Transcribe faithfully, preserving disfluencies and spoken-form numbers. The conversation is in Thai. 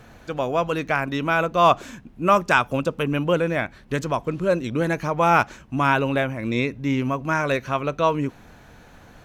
จะบอกว่าบริการดีมากแล้วก็นอกจากผมจะเป็นเมมเบอร์แล้วเนี่ยเดี๋ยวจะบอกเพื่อนๆอีกด้วยนะครับว่ามาโรงแรมแห่งนี้ดีมากๆเลยครับแล้วก็มี